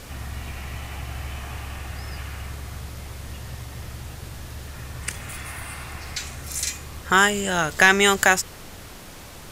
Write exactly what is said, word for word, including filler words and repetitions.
Aí, ó, caminhão caçando.